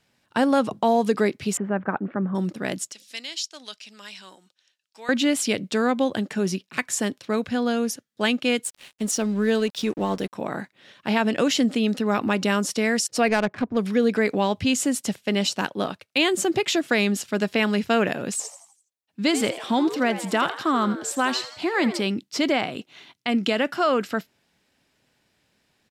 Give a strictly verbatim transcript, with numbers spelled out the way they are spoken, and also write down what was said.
I love all the great pieces I've gotten from Home Threads to finish the look in my home. Gorgeous yet durable and cozy accent throw pillows, blankets, and some really cute wall decor. I have an ocean theme throughout my downstairs, so I got a couple of really great wall pieces to finish that look, and some picture frames for the family photos. Visit homethreads.com slash parenting today and get a code for